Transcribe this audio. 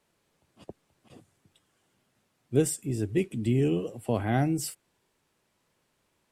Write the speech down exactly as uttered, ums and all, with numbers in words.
This is a big deal for Hans.